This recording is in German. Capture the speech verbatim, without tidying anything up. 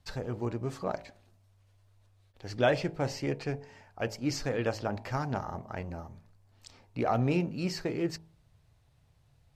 Israel wurde befreit. Das Gleiche passierte, als Israel das Land Kanaan einnahm. Die Armeen Israels